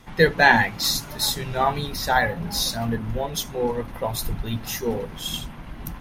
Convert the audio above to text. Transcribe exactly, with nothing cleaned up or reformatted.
At their backs the tsunami sirens sounded once more across the bleak shores.